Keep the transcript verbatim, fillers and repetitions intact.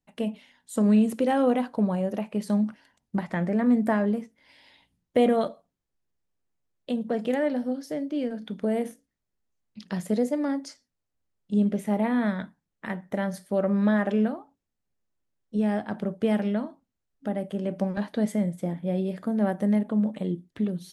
que son muy inspiradoras, como hay otras que son bastante lamentables, pero en cualquiera de los dos sentidos tú puedes hacer ese match y empezar a, a transformarlo y a apropiarlo para que le pongas tu esencia. Y ahí es cuando va a tener como el plus.